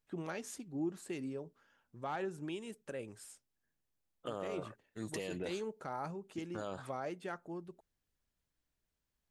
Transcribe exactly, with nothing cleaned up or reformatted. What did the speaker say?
que o mais seguro seriam vários mini trens. Ah, Entende? Você entenda. tem um carro que ele Ah, vai de acordo